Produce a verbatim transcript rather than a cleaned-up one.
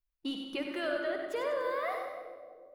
一曲踊っちゃうわ。